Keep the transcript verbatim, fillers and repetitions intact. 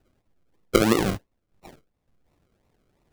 Belum.